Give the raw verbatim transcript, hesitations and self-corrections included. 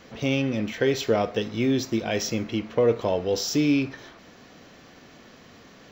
ping and trace route that use the I C M P protocol. We'll see